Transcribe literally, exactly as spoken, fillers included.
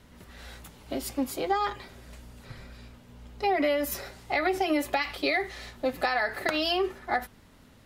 You guys can see that? There it is. Everything is back here. We've got our cream, our